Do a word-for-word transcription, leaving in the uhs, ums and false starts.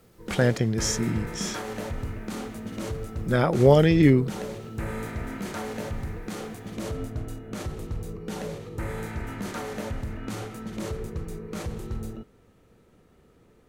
planting the seeds. Not one of you